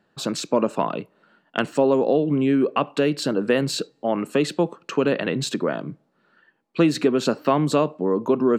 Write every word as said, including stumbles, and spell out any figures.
and Spotify, and follow all new updates and events on Facebook, Twitter, and Instagram. Please give us a thumbs up or a good review